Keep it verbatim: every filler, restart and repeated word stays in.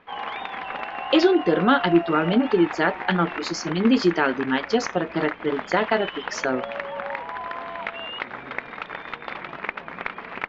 És un terme habitualment utilitzat en el processament digital d'imatges per caracteritzar cada píxel.